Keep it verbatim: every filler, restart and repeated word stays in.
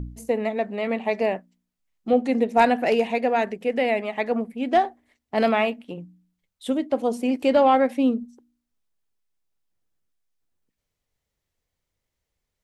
بس ان احنا بنعمل حاجة ممكن تنفعنا في اي حاجة بعد كده، يعني حاجة مفيدة، انا معاكي. شوفي التفاصيل كده وعرفيني.